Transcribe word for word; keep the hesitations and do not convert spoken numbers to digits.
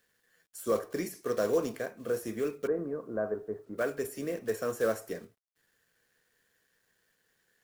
Su actriz protagónica recibió el premio la del Festival de Cine de San Sebastián.